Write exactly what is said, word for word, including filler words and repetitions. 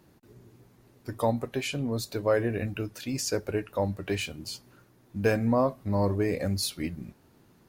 The competition was divided into three separate competitions: Denmark, Norway and Sweden.